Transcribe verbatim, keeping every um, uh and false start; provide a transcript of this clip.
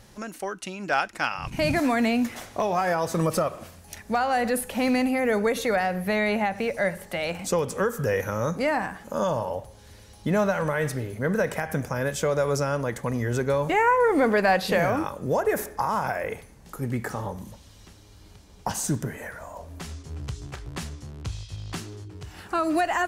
fourteen dot com. Hey, good morning. Oh, hi, Allison. What's up? Well, I just came in here to wish you a very happy Earth Day. So it's Earth Day, huh? Yeah. Oh. You know, that reminds me. Remember that Captain Planet show that was on like twenty years ago? Yeah, I remember that show. Yeah. What if I could become a superhero? Oh, whatever.